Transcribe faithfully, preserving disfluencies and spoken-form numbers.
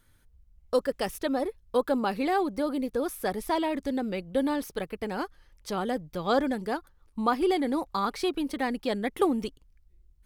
ఒక కస్టమర్ ఒక మహిళా ఉద్యోగినితో సరసాలాడుతున్న మెక్డొనాల్డ్స్ ప్రకటన చాలా దారుణంగా, మహిళలను ఆక్షేపించడానికి అన్నట్లు ఉంది.